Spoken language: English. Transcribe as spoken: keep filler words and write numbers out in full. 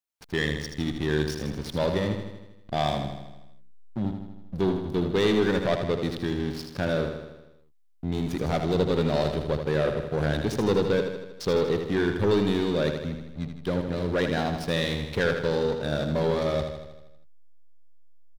experienced PvPers into small game. Um, the, the way we're going to talk about these crews kind of means that you'll have a little bit of knowledge of what they are beforehand, just a little bit. So if you're totally new, like you, you don't know right now, I'm saying Caracal, uh, M O A,